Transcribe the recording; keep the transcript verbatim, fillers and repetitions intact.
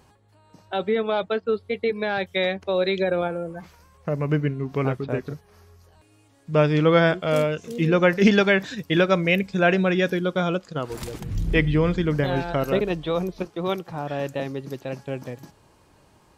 अभी हम वापस उसकी टीम में आके हैं, पौरी गरवाल वाला। हम अभी बिन्नू बोला को देख बस। ये लोग ये लोग ये लोग ये लोग का मेन खिलाड़ी मर गया तो ये लोग का हालत खराब हो गया। एक जोन से लोग डैमेज खा रहा है। जोन से जोन खा रहा है डैमेज बेचारा डर डर।